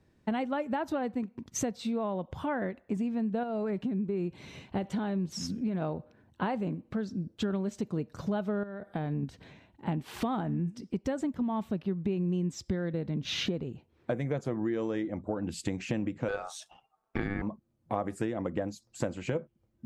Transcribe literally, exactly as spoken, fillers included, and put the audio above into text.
And I like, that's what I think sets you all apart, is even though it can be at times, you know, I think pers- journalistically clever and and fun, it doesn't come off like you're being mean-spirited and shitty. I think that's a really important distinction because um, obviously I'm against censorship.